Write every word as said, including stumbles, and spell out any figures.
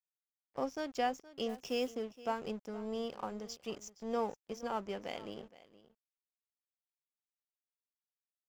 Also, just in case you bump into me on the streets, no, it's not a beer valley.